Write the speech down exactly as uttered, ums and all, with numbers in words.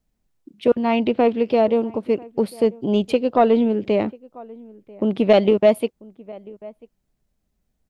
जो ninety five लेके आ रहे हैं उनको फिर उससे नीचे के कॉलेज मिलते हैं, उनकी वैल्यू वैसे